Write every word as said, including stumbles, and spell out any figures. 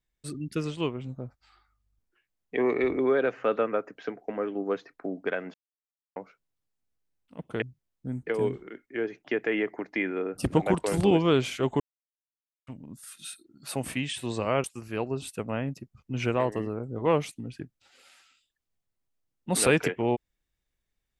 Não tens as luvas, não é? Eu, eu, eu era fã de andar tipo, sempre com umas luvas tipo grandes. Ok. Eu, eu aqui até ia curtir. Tipo, eu curto luvas. Eu curto... São fixes de usar, de vê-las também. Tipo, no geral, uhum. Estás a ver? Eu gosto, mas tipo. Não sei, okay. Tipo.